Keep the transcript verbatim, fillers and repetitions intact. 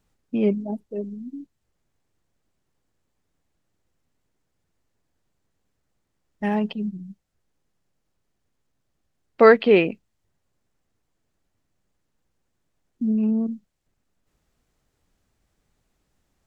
E ele nasceu. Ai, que bom. Por quê? Hum,